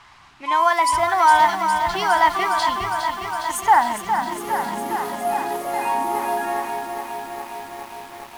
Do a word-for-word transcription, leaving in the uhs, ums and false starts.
من أول السنة ولا حفظت شي ولا فهمت شي. تستاهل.